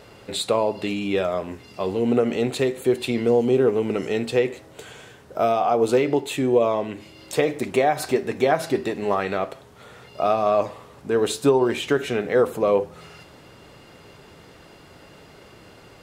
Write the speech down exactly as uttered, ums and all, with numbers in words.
Installed the um, aluminum intake, fifteen millimeter aluminum intake. Uh, I was able to um, take the gasket. The gasket didn't line up. Uh, there was still restriction in airflow.